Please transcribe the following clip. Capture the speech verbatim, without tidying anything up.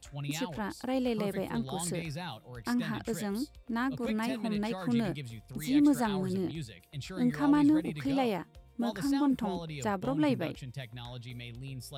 मानसिफ्रा रायलायलायबाय आंखौसो आंहा ओजों ना गुरनाय हमनायखौनो जि मोजां मोनो ओंखामानो उखैलाया मोखां गन्थं जाब्रबलायबाय